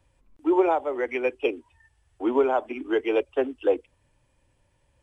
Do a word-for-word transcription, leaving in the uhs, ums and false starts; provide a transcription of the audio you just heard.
we will have a regular tint. We will have the regular tint like